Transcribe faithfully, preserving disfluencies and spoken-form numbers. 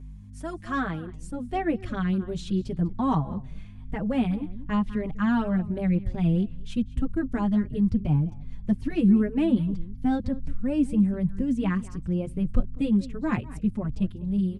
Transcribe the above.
So kind, so very kind was she to them all, that when, after an hour of merry play, she took her brother into bed, the three who remained fell to praising her enthusiastically as they put things to rights before taking leave.